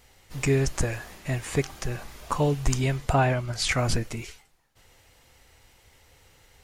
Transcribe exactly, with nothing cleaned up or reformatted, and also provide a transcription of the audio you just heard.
Goethe and Fichte called the Empire a monstrosity.